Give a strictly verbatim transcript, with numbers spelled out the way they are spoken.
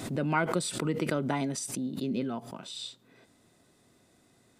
the Marcos political dynasty in Ilocos.